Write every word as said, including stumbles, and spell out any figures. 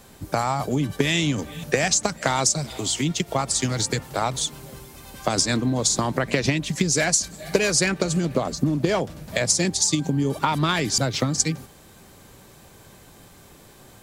tá, o empenho desta casa, dos vinte e quatro senhores deputados, fazendo moção para que a gente fizesse trezentas mil doses. Não deu? É cento e cinco mil a mais da Janssen